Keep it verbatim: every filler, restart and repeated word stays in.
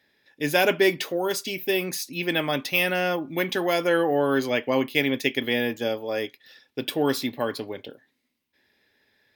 Is that a big touristy thing, even in Montana, winter weather, or is like, well, we can't even take advantage of like the touristy parts of winter?